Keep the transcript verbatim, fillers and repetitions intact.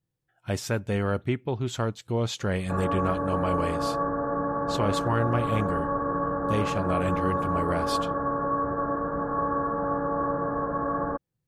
I said, "They are a people whose hearts go astray, and they do not know my ways." So I swore in my anger, "They shall not enter into my rest."